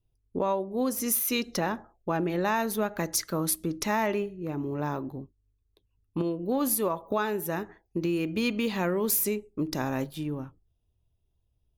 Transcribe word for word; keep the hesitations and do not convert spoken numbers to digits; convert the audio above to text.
Wauguzi sita wamelazwa katika hospitali ya Mulago. Muuguzi wa kwanza ndiye bibi harusi mtarajiwa.